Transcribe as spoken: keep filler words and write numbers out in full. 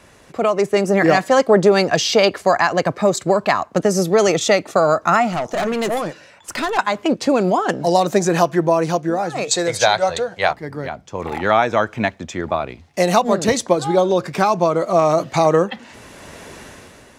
Put all these things in here, yeah. and I feel like we're doing a shake for like a post-workout, but this is really a shake for eye health. I mean, it's, it's kind of, I think, two in one. A lot of things that help your body help your eyes. Right. Would you say that's exactly. true, doctor? Yeah. Okay, great. Yeah, totally. Your eyes are connected to your body. And help mm. our taste buds. We got a little cacao butter uh, powder.